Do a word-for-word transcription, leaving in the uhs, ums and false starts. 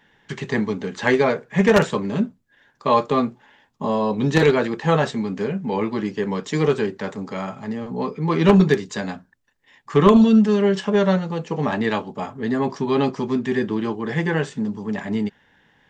이렇게 된 분들, 자기가 해결할 수 없는 그 어떤 어, 문제를 가지고 태어나신 분들, 뭐 얼굴이 이게 뭐 찌그러져 있다든가 아니면 뭐, 뭐 이런 분들 있잖아. 그런 분들을 차별하는 건 조금 아니라고 봐. 왜냐면 그거는 그분들의 노력으로 해결할 수 있는 부분이 아니니.